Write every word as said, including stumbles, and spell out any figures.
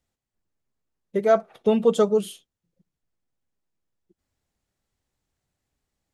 ठीक है, अब तुम पूछो कुछ।